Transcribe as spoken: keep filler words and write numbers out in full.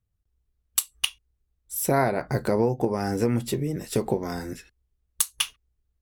Sarah akaba ow'okubanza omu kibiina ky'okubanza.